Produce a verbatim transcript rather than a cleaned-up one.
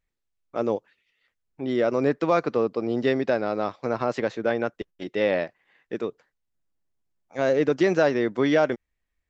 あの、に、あのネットワークと、と人間みたいな、なな話が主題になっていて、えっと、あえっと、現在でいう ブイアール